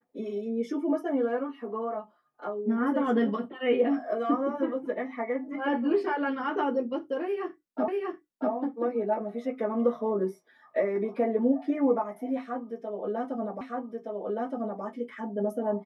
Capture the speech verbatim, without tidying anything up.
ي يشوفوا مثلًا يغيّروا الحجارة أو مثلًا نعضعض يشوفوا البطارية. نعضعض البط الحاجات دي ما كلّها عدّوش على نعضعض البطارية. آه، آه والله لأ ما فيش الكلام ده خالص، آآ بيكلموكِ وابعتي لي حد، طَب أقول لها طَب أنا ب حد طَب أقول لها طَب أنا أبعت لِك حد مثلًا